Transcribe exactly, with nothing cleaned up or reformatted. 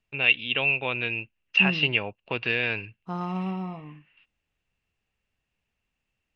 나 이런 거는 음. 자신이 없거든. 아,